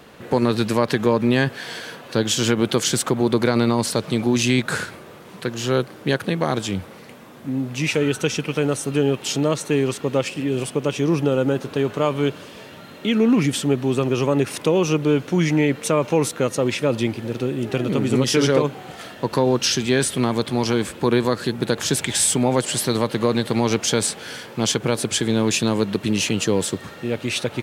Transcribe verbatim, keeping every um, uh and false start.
Ponad dwa tygodnie, także żeby to wszystko było dograne na ostatni guzik, także jak najbardziej. Dzisiaj jesteście tutaj na stadionie od trzynastej, rozkładacie, rozkładacie różne elementy tej oprawy. Ilu ludzi w sumie było zaangażowanych w to, żeby później cała Polska, cały świat dzięki internetowi zobaczyły to? Około trzydziestu, nawet może w porywach, jakby tak wszystkich zsumować przez te dwa tygodnie, to może przez nasze prace przewinęło się nawet do pięćdziesięciu osób. Jakieś takie